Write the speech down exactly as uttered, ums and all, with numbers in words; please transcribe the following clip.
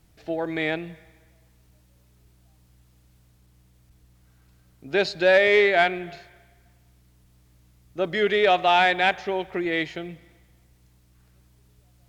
four men. This day and the beauty of thy natural creation